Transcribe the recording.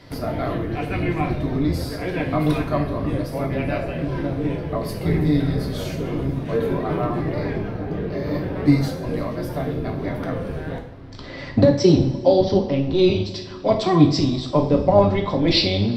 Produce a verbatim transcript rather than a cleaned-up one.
The police able to come to understand that our security agencies should patrol around uh, based on the understanding that we have come. The team also engaged authorities of the Boundary Commission